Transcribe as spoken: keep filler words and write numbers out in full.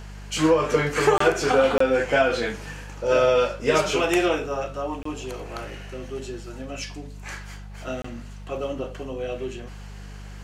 čuvao tu informaciju da, da, da kažem. Uh, ja smo ću... planirali da, da on dođe, ovaj, da on dođe za Njemačku, um, pa da onda ponovo ja dođem